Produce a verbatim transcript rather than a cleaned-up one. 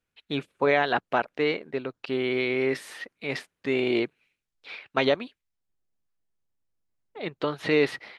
y fue a la parte de lo que es este Miami. Entonces,